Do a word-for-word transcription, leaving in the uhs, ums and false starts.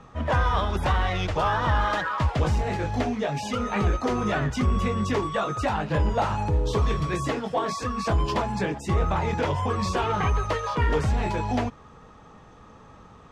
倒栽花。我亲爱的姑娘，心爱的姑娘，今天就要嫁人啦！手里捧着鲜花，身上穿着洁白的婚纱。我亲爱的姑娘。